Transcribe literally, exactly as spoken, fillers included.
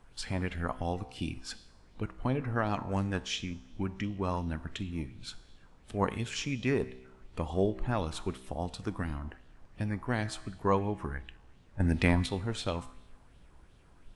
handed her all the keys, but pointed her out one that she would do well never to use, for if she did, the whole palace would fall to the ground, and the grass would grow over it, and the damsel herself